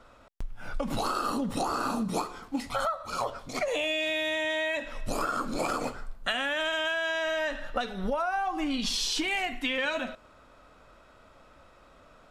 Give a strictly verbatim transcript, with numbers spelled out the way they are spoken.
Like, holy shit, dude.